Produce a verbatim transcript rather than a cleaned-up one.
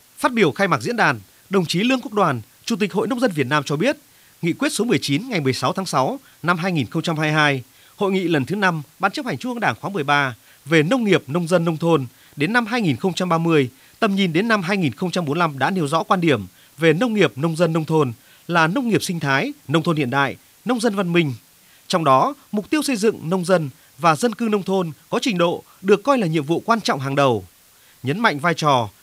Phát biểu khai mạc diễn đàn, đồng chí Lương Quốc Đoàn, Chủ tịch Hội Nông dân Việt Nam cho biết, Nghị quyết số mười chín ngày mười sáu tháng sáu năm hai nghìn không trăm hai mươi hai, Hội nghị lần thứ năm Ban chấp hành Trung ương Đảng khóa mười ba về nông nghiệp, nông dân, nông thôn đến năm hai nghìn không trăm ba mươi, tầm nhìn đến năm hai nghìn không trăm bốn mươi lăm đã nêu rõ quan điểm về nông nghiệp, nông dân, nông thôn là nông nghiệp sinh thái, nông thôn hiện đại, nông dân văn minh. Trong đó, mục tiêu xây dựng nông dân và dân cư nông thôn có trình độ được coi là nhiệm vụ quan trọng hàng đầu. Nhấn mạnh vai trò